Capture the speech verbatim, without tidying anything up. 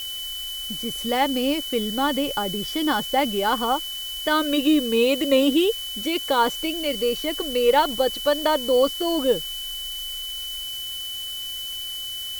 जिसलै में फिल्मा दे आडीशन आस्तै गेआ हा तां मिगी मेद नेईं ही जे कास्टिंग निर्देशक मेरा बचपन दा दोस्त होग।